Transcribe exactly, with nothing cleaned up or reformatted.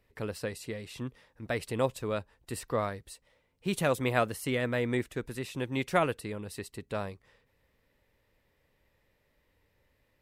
Association, and based in Ottawa, describes. He tells me how the C M A moved to a position of neutrality on assisted dying.